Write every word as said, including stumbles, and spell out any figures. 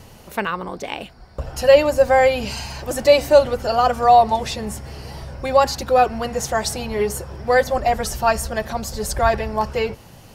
a phenomenal day. Today was a very was a day filled with a lot of raw emotions. We wanted to go out and win this for our seniors. Words won't ever suffice when it comes to describing what they